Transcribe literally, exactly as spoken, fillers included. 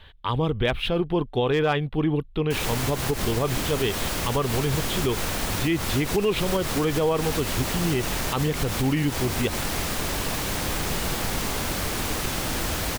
আমার ব্যবসার উপর করের আইন পরিবর্তনের সম্ভাব্য প্রভাব হিসাবে আমার মনে হচ্ছিল যে যে কোনো সময় পড়ে যাওয়ার মতো ঝুঁকি নিয়ে আমি একটা দড়ির উপর দিয়ে